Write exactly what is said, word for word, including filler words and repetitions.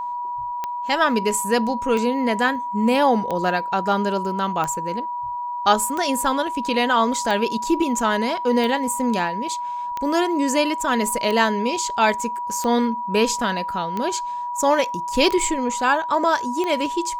Hemen bir de size bu projenin neden NEOM olarak adlandırıldığından bahsedelim. Aslında insanların fikirlerini almışlar ve iki bin tane önerilen isim gelmiş. Bunların yüz elli tanesi elenmiş, artık son beş tane kalmış. Sonra ikiye düşürmüşler ama yine de hiç